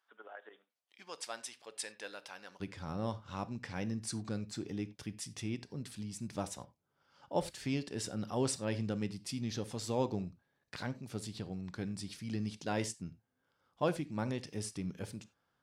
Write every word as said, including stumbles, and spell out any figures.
zu beseitigen. Über zwanzig Prozent der Lateinamerikaner haben keinen Zugang zu Elektrizität und fließend Wasser. Oft fehlt es an ausreichender medizinischer Versorgung. Krankenversicherungen können sich viele nicht leisten. Häufig mangelt es dem öffentlichen